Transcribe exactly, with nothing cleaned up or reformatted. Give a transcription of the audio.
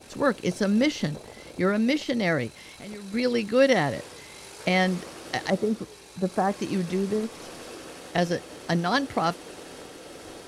It's work. It's a mission. You're a missionary, and you're really good at it. And I think the fact that you do this as a, a nonprofit